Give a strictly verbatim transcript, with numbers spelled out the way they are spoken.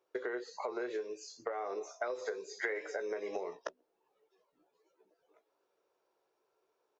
Vickers, Collisions, Browns, Elstons, Drakes, and many more.